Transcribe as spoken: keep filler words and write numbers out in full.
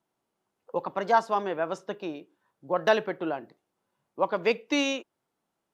ఒక ప్రజాస్వామ్య వ్యవస్థకి గొడ్డలి పెట్టు లాంటిది. ఒక వ్యక్తి